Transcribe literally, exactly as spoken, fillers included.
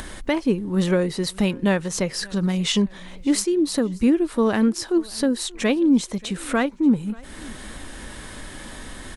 "Betty," was Rose's faint, nervous exclamation, "you seem so beautiful and so, so strange that you frighten me."